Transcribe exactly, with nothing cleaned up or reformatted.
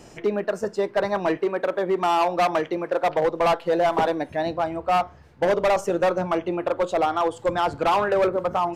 Multimeter से check करेंगे, multimeter पे भी मैं आऊंगा। मल्टीमीटर का बहुत बड़ा खेल है हमारे मैकेनिक भाइयों का, बहुत बड़ा सिरदर्द है मल्टीमीटर को चलाना, उसको मैं आज ग्राउंड लेवल पे बताऊंगा।